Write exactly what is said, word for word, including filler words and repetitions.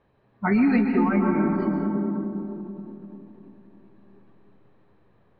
Are you enjoying this?